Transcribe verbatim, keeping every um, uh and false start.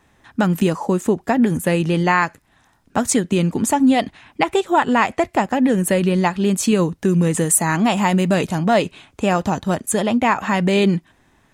bằng việc khôi phục các đường dây liên lạc. Bắc Triều Tiên cũng xác nhận đã kích hoạt lại tất cả các đường dây liên lạc liên triều từ mười giờ sáng ngày hai mươi bảy tháng bảy theo thỏa thuận giữa lãnh đạo hai bên.